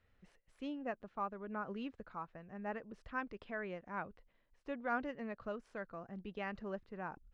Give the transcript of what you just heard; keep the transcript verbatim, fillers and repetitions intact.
seeing that the father would not leave the coffin, and that it was time to carry it out, stood round it in a close circle and began to lift it up.